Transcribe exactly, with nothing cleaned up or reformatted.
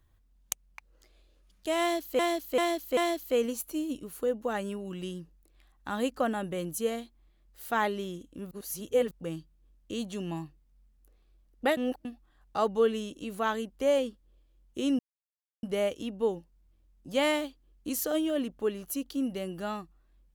Kɛ felisti ufue buanyi wuli Henri Konan-Bendiɛ fali nvusi elukpɛ ijumɔ. Kpɛkun ɔbɔli ivoirité indɛ Ibo, yɛ isonyioli politique indɛngän